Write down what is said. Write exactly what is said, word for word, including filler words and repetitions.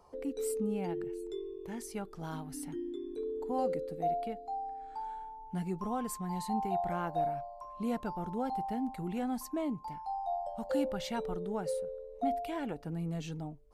kaip sniegas. Tas jo klausia, kogi tu verki? Nagi brolis mane siuntė į pragarą, liepė parduoti ten kiaulienos mentę. O kaip aš ją parduosiu? Net kelio tenai nežinau.